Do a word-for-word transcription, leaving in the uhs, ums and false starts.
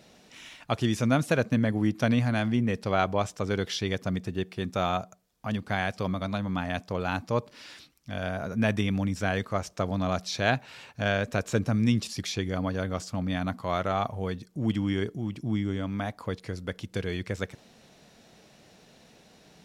Aki viszont nem szeretné megújítani, hanem vinné tovább azt az örökséget, amit egyébként a anyukájától, meg a nagymamájától látott, ne démonizáljuk azt a vonalat se. Tehát szerintem nincs szüksége a magyar gasztronómiának arra, hogy úgy, új, úgy újuljon meg, hogy közben kitöröljük ezeket.